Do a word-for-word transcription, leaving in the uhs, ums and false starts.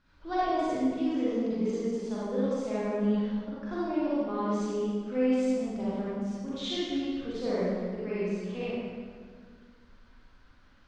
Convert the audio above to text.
Politeness infuses into existence a little ceremony, a coloring of modesty, grace, and deference, which should be preserved with the greatest care.